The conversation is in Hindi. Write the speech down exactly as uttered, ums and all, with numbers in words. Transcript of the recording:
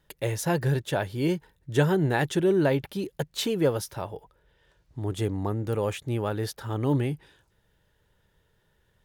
ऐसा घर चाहिए जहाँ नेचुरल लाइट की अच्छी व्यवस्था हो। मुझे मंद रोशनी वाले स्थानों में